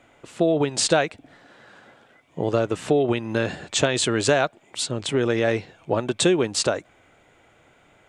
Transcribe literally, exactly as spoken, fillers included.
four-win stake, although the four-win uh, chaser is out, so it's really a one to two win stake.